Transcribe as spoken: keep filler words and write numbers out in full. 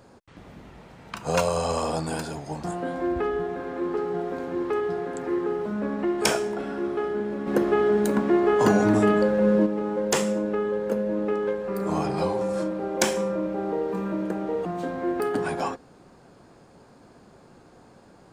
Oh, and there's a woman. Yeah. A woman who I love. My God.